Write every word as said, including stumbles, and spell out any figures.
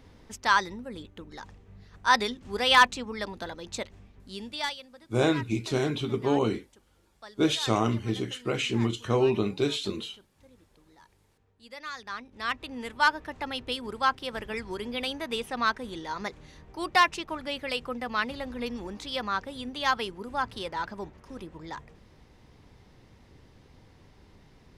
ஸ்டாலின் வெளியிட்டுள்ளார். அதில் உரையாற்றியுள்ள முதலமைச்சர் இந்தியா என்பது Then he turned to the boy. This time his expression was cold and distant. இதனால்தான் நாட்டின் நிர்வாக கட்டமைப்பை உருவாக்கியவர்கள் ஒருங்கிணைந்த தேசமாக இல்லாமல் கூட்டாட்சி கொள்கைகளை கொண்ட மாநிலங்களின் ஒன்றியமாக இந்தியாவை உருவாக்கியதாகவும் கூறியுள்ளார்.